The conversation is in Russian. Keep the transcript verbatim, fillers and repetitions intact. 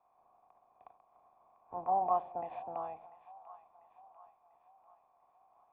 буба смешной